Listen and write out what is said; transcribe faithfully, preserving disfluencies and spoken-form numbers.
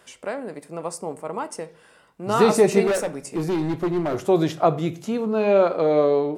Правильно? Ведь в новостном формате на здесь освещение событий. Здесь я не понимаю, что значит объективное, э,